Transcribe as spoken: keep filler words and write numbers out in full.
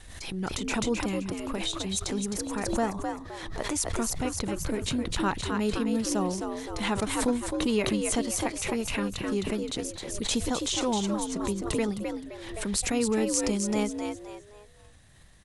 him not to trouble Dan with questions till he was quite well, but this prospect of approaching departure made him resolve to have a full, clear and satisfactory account of the adventures which he felt sure must have been thrilling. From stray words Dan led